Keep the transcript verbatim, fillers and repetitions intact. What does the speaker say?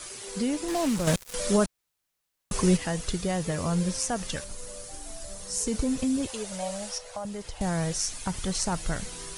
Do you remember what we had together on this subject? Sitting in the evenings on the terrace after supper,